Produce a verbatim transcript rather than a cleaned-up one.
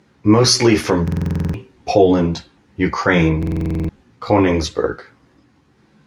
Mostly from Poland, Ukraine, Königsberg.